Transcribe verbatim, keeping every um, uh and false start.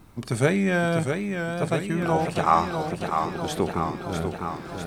Op tv, uh, tv, uh, dat had je al. Ja, ja, dat is toch, dat is toch.